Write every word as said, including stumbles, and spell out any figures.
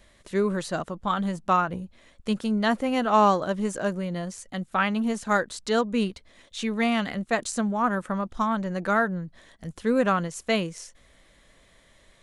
threw herself upon his body. Thinking nothing at all of his ugliness, and finding his heart still beat, she ran and fetched some water from a pond in the garden, and threw it on his face.